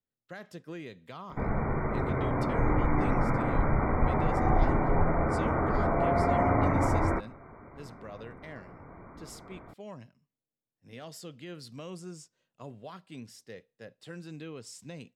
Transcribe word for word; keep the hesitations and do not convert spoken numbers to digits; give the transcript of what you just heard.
practically a god, and can do terrible things to you if he doesn't like you. So God gives him an assistant, his brother Aaron, to speak for him. And he also gives Moses a walking stick that turns into a snake